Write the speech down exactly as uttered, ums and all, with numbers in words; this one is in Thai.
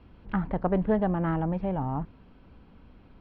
อ้าวแต่ก็เป็นเพื่อนกันมานานแล้วไม่ใช่หรอ